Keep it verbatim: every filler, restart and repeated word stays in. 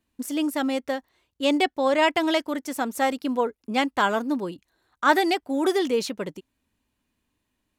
Counselling സമയത്ത് എൻറെ പോരാട്ടങ്ങളെക്കുറിച്ച് സംസാരിക്കുമ്പോൾ ഞാൻ തളർന്നുപോയി, അത് എന്നെ കൂടുതൽ ദേഷ്യപ്പെടുത്തി.